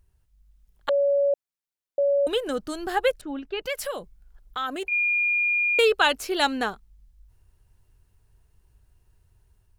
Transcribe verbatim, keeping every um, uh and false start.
তুমি নতুনভাবে চুল কেটেছো? আমি তো বুঝতেই পারছিলাম না!